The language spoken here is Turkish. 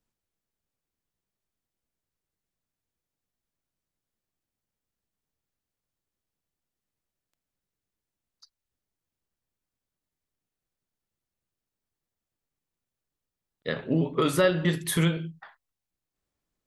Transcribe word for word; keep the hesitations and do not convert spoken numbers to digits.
Yani o özel bir türün